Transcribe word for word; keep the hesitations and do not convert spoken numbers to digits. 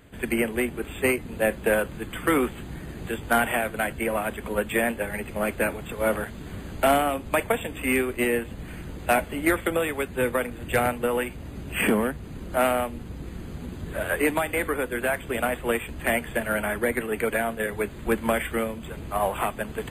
to be in league with Satan, that uh, the truth does not have an ideological agenda or anything like that whatsoever. Uh, my question to you is, uh, you're familiar with the writings of John Lilly? Sure. Um, uh, in my neighborhood, there's actually an isolation tank center, and I regularly go down there with, with mushrooms, and I'll hop into